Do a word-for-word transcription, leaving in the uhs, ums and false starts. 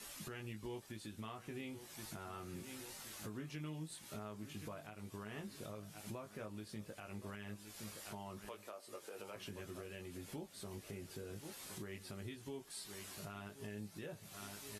brand new book. This is Marketing um, Originals, uh, which is by Adam Grant. I like uh, listening to Adam Grant on podcasts that I've heard. I've actually never read any of his books, so I'm keen to read some of his books. Uh, and yeah.